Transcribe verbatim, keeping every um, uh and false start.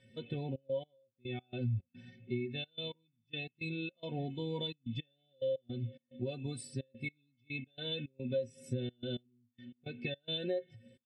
رافعة إذا رجت الأرض رجا وبست الجبال بسا فكانت